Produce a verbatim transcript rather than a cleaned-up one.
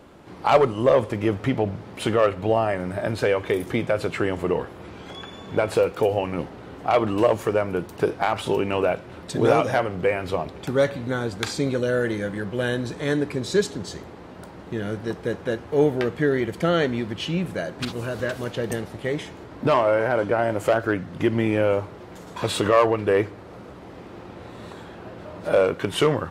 I would love to give people cigars blind and, and say, okay, Pete, that's a Triunfador. That's a Cojo Nu. I would love for them to, to absolutely know that to without know that, having bands on. To recognize the singularity of your blends and the consistency. You know, that, that, that over a period of time you've achieved that. People have that much identification. No, I had a guy in the factory give me a, a cigar one day, a consumer,